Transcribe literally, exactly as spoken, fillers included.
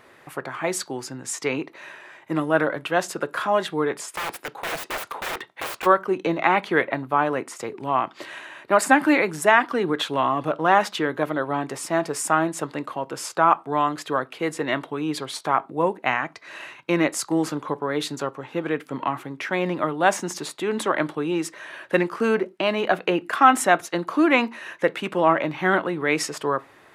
offered to high schools in the state. In a letter addressed to the College Board, it states the course is, quote, historically inaccurate and violates state law. Now, it's not clear exactly which law, but last year, Governor Ron DeSantis signed something called the Stop Wrongs to Our Kids and Employees, or Stop Woke Act. In it, schools and corporations are prohibited from offering training or lessons to students or employees that include any of eight concepts, including that people are inherently racist or